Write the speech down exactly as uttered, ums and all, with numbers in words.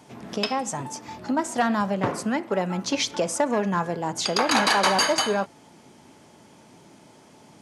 Գերազանց։ Հիմա սրան ավելացնում ենք, ուրեմն ճիշտ կեսը, որն ավելացրել էր, մոտավորապես յուրաքանչյուր